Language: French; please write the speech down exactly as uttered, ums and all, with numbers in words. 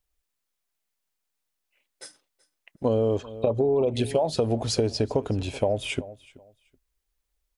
Euh, ça vaut la différence, ça vaut que c'est c'est quoi comme différence? Je sais-